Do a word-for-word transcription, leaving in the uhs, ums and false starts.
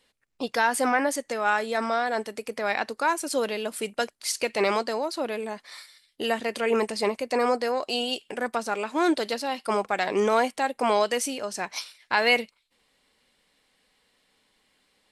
Y cada semana se te va a llamar antes de que te vayas a tu casa sobre los feedbacks que tenemos de vos, sobre la- las retroalimentaciones que tenemos de vos y repasarlas juntos, ya sabes, como para no estar como vos decís, o sea, a ver.